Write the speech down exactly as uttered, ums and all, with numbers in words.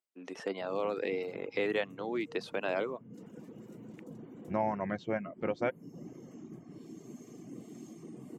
diseñador de Adrian Newey, ¿te suena de algo? No, no me suena, pero ¿sabes?